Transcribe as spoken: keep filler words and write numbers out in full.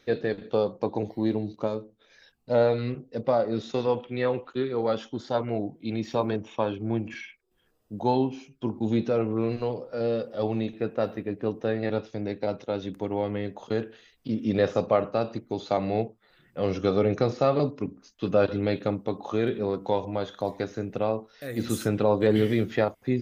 até para para concluir um bocado, hum, epá, eu sou da opinião que eu acho que o Samu inicialmente faz muitos gols, porque o Vítor Bruno, a, a única tática que ele tem era defender cá atrás e pôr o homem a correr, e, e nessa parte tática o Samu é um jogador incansável, porque se tu dás-lhe meio campo para correr, ele corre mais que qualquer central, É e se o isso. central vier-lhe a enfiar